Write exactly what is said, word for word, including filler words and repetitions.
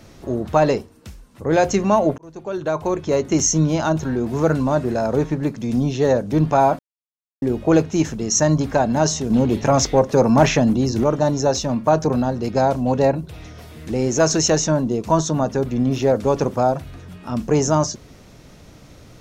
au palais. Relativement au protocole d'accord qui a été signé entre le gouvernement de la République du Niger d'une part, le collectif des syndicats nationaux de transporteurs marchandises, l'organisation patronale des gares modernes, les associations des consommateurs du Niger d'autre part, en présence